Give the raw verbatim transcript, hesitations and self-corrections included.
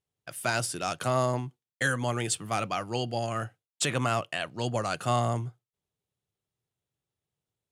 at fastly dot com. Error monitoring is provided by Rollbar. Check them out at rollbar dot com.